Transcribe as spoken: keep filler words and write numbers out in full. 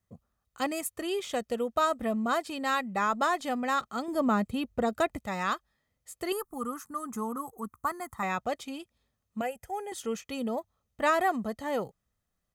અને સ્ત્રી શતરૂપા બ્રહ્માજીના ડાબા જમણા અંગમાંથી પ્રકટ થયાં સ્ત્રી પુરુષનું જોડું ઉત્પન્ન થયા પછી મૈથુન સૃષ્ટિનો પ્રારંભ થયો.